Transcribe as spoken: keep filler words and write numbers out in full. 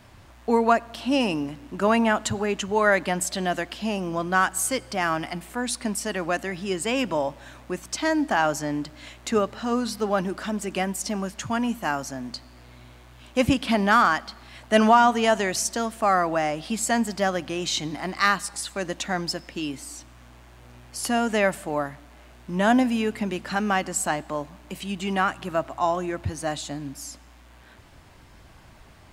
Or what king, going out to wage war against another king, will not sit down and first consider whether he is able, with ten thousand, to oppose the one who comes against him with twenty thousand? If he cannot, then while the other is still far away, he sends a delegation and asks for the terms of peace. So therefore, none of you can become my disciple if you do not give up all your possessions.